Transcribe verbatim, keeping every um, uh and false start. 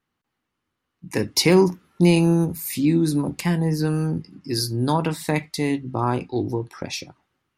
The tilting fuse mechanism is not affected by overpressure.